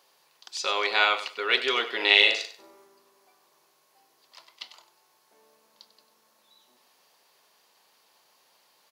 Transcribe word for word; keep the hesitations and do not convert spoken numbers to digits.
So we have the regular grenade,